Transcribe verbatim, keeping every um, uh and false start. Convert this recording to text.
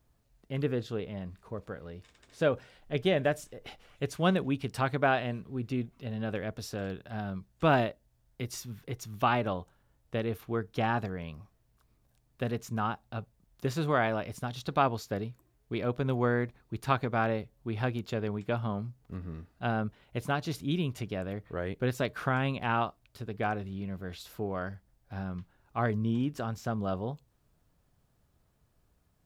individually and corporately. So again, that's it's one that we could talk about, and we do in another episode. Um, but it's it's vital that if we're gathering, that it's not a. This is where I like. It's not just a Bible study. We open the Word, we talk about it, we hug each other, and we go home. Mm-hmm. Um, it's not just eating together, right? But it's like crying out to the God of the universe for um, our needs on some level.